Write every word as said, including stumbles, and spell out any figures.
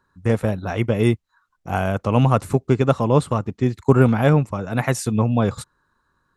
دافع اللعيبه ايه، آه طالما هتفك كده خلاص وهتبتدي تكر معاهم، فانا حاسس ان هم يخسروا.